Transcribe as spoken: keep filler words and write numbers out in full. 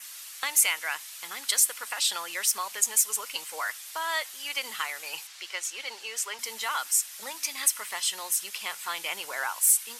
I'm Sandra, and I'm just the professional your small business was looking for. But you didn't hire me because you didn't use LinkedIn Jobs. LinkedIn has professionals you can't find anywhere else,